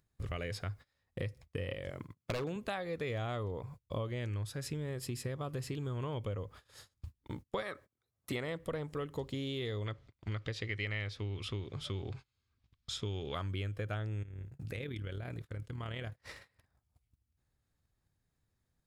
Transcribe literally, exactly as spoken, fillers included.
naturaleza. Este, pregunta que te hago, ok, no sé si, me, si sepas decirme o no, pero pues tienes, por ejemplo, el coquí, una, una especie que tiene su, su, su, su ambiente tan débil, ¿verdad? En diferentes maneras.